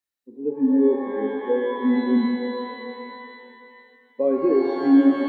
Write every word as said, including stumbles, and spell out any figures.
of living waters flowing from the window. By this you